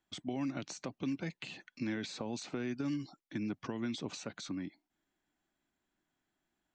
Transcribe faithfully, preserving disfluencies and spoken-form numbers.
He was born at Stappenbeck, near Salzwedel in the province of Saxony.